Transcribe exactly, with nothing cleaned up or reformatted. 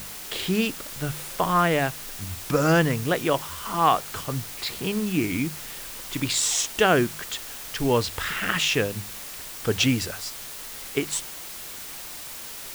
Keep the fire burning. Let your heart continue to be stoked towards passion for Jesus. It's